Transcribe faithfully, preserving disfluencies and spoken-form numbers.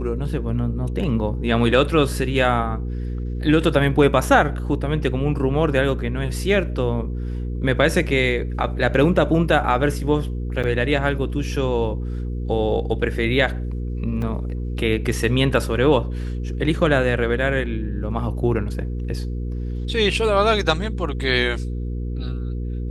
no sé, pues no, no tengo, digamos, y lo otro sería, lo otro también puede pasar, justamente como un rumor de algo que no es cierto. Me parece que a- la pregunta apunta a ver si vos revelarías algo tuyo o, o preferirías no, que, que se mienta sobre vos. Yo elijo la de revelar el- lo más oscuro, no sé, eso. Sí, yo la verdad que también porque mm,